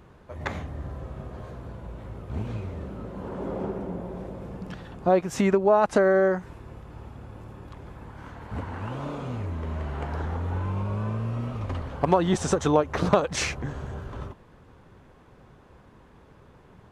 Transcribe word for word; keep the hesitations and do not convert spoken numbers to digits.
I can see the water. I'm not used to such a light clutch.